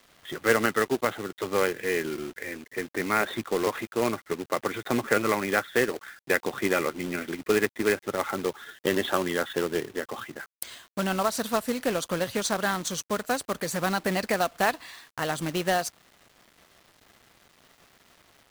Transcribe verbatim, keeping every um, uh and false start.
Sí, pero me preocupa sobre todo el, el, el tema psicológico, nos preocupa. Por eso estamos creando la unidad cero de acogida a los niños. El equipo directivo ya está trabajando en esa unidad cero de, de acogida. Bueno, no va a ser fácil que los colegios abran sus puertas porque se van a tener que adaptar a las medidas